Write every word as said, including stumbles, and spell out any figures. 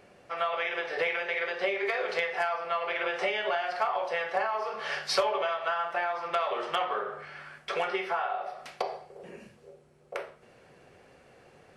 dollar bigger than ten, take it a take it a go, ten thousand dollar bigger than ten, last call, ten thousand, sold about nine thousand dollars, number twenty-five.